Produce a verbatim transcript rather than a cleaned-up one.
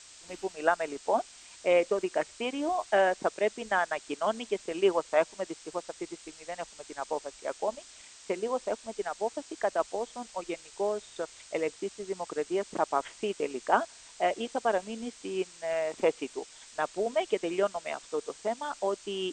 που μιλάμε λοιπόν, ε, το δικαστήριο ε, θα πρέπει να ανακοινώνει και σε λίγο θα έχουμε, δυστυχώς αυτή τη στιγμή δεν έχουμε την απόφαση ακόμη, σε λίγο θα έχουμε την απόφαση κατά πόσον ο Γενικός Ελεγκτής της Δημοκρατίας θα παυθεί τελικά ε, ή θα παραμείνει στην ε, θέση του. Να πούμε και τελειώνω με αυτό το θέμα ότι